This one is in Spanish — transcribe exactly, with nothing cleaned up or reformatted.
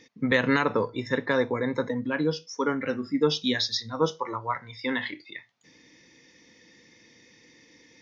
Bernardo y cerca de cuarenta templarios fueron reducidos y asesinados por la guarnición egipcia.